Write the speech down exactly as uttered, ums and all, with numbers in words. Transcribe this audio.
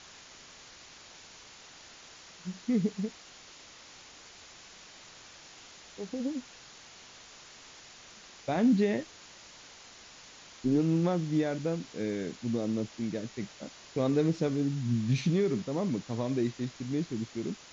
Bence inanılmaz bir yerden e, bunu anlattın gerçekten. Şu anda mesela böyle düşünüyorum, tamam mı? Kafamda eşleştirmeye çalışıyorum.